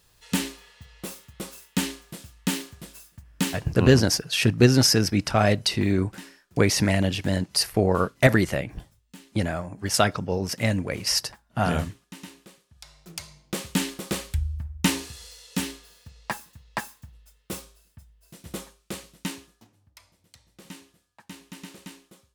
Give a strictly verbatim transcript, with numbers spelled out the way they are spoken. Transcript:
The businesses. Should businesses be tied to waste management for everything, you know, recyclables and waste? Um, yeah.